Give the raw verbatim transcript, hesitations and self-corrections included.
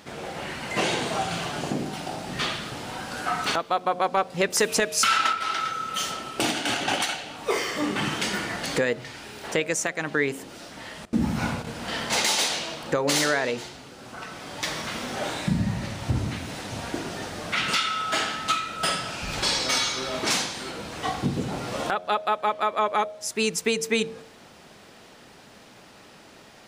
Up, up, up, up, up. Hips, hips, hips. Good. Take a second to breathe. Go when you're ready. Up, up, up, up, up, up, up. Speed, speed, speed.